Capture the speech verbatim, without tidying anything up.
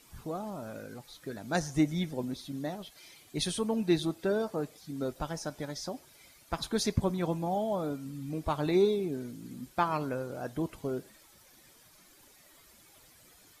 fois euh, lorsque la masse des livres me submerge. Et ce sont donc des auteurs euh, qui me paraissent intéressants, parce que ces premiers romans euh, m'ont parlé, euh, parlent à d'autres